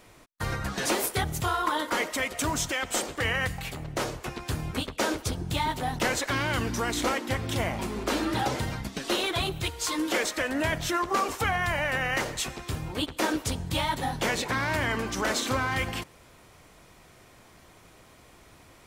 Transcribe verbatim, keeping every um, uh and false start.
Two steps forward, I take two steps back. We come together, cause I'm dressed like a cat. And you know, it ain't fiction, just a natural fact. We come together, cause I'm dressed like